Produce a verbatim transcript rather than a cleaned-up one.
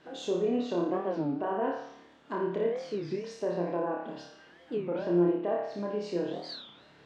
Sovint són representades amb trets físics desagradables i personalitats malicioses.